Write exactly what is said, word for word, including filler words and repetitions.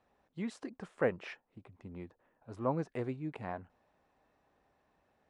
You stick to French, he continued, as long as ever you can.